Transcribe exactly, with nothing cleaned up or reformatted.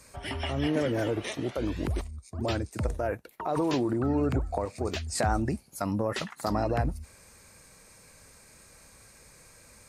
അങ്ങനെ ഞാനൊരു കൂട്ടങ്ങ് കൂട്ടി മണിച്ചിത്രത്താഴത്ത്. അതോടുകൂടി ഒരു കുഴപ്പമില്ല, ശാന്തി, സന്തോഷം, സമാധാനം.